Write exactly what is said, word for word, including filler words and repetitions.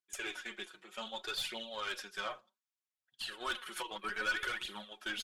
c'est les triples, les triples fermentations, euh, et cetera, qui vont être plus forts dans le degré d'alcool, qui vont monter